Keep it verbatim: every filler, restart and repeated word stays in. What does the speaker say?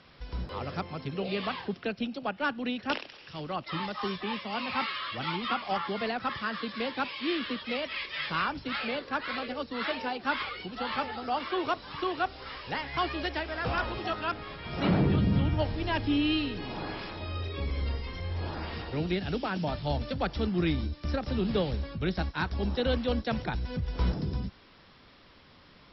เอาละครับมาถึงโรงเรียนวัดกุบกระทิงจังหวัดราชบุรีครับเข้ารอบชิงมาสี่ปีซ้อนนะครับวันนี้ครับออกตัวไปแล้วครับผ่านสิบเมตรครับยี่สิบเมตรสามสิบเมตรครับกำลังจะเข้าสู่เส้นชัยครับคุณผู้ชมครับน้องๆสู้ครับสู้ครับและเข้าสู่เส้นชัยไปแล้วครับคุณผู้ชมครับ สิบจุดศูนย์หก วินาทีโรงเรียนอนุบาลบ่อทองจังหวัดชลบุรีสนับสนุนโดยบริษัทอาคมเจริญยนต์จำกัด